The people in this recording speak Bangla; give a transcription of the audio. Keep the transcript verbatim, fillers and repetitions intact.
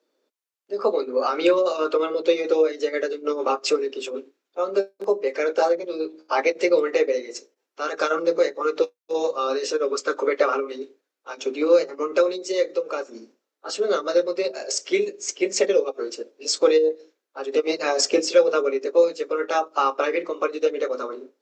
দেখো বন্ধু, আমিও আহ, তোমার মতোই হয়তো এই জায়গাটার জন্য ভাবছি অনেক কিছু। কারণ দেখো, বেকারত্ব হার কিন্তু আগের থেকে অনেকটাই বেড়ে গেছে। তার কারণ দেখো, এখনো তো আহ, দেশের অবস্থা খুব একটা ভালো নেই। আর যদিও এমনটাও নেই যে একদম কাজ নেই। আসলে না, আমাদের মধ্যে স্কিল স্কিল সেটের অভাব রয়েছে, বিশেষ করে আহ, যদি আমি স্কিল সেটের কথা বলি, দেখো যে কোনো একটা প্রাইভেট কোম্পানি যদি আমি এটা কথা বলি,